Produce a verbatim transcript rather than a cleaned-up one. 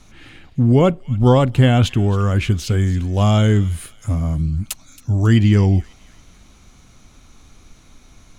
What broadcast, or I should say live um, radio